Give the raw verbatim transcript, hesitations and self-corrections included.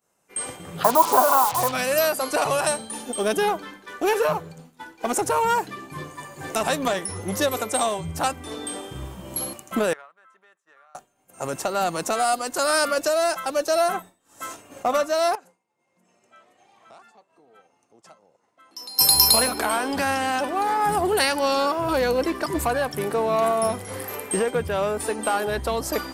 係碌咗啦，係咪咧？十七號咧，我緊張，我緊張，係咪十七號咧？但睇唔明，唔知係咪十七號七咩嚟㗎？咩知咩字嚟㗎？係咪七啦？係咪七啦？係咪七啦？係咪七啦？係咪七啦？係咪七啦？嚇七嘅喎，好七喎！我呢個揀嘅，哇，好靚喎，有嗰啲金粉喺入邊嘅喎，而且佢仲有聖誕嘅裝飾。